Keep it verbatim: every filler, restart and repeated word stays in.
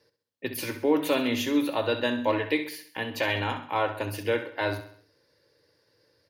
Its reports on issues other than politics and China are considered as